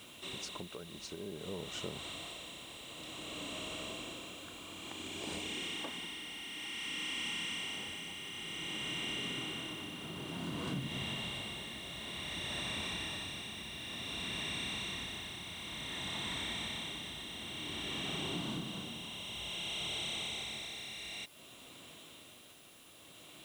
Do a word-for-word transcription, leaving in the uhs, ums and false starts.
Jetzt kommt ein I C E, oh schön.